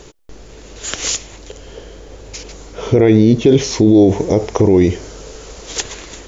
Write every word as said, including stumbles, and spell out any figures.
хранитель слов открой